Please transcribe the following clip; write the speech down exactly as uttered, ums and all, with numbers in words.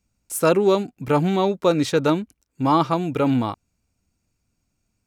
ಸರ್ವಂ ಬ್ರಹ್ಮೌಪನಿಷದಂ ಮಾಹಂ ಬ್ರಹ್ಮ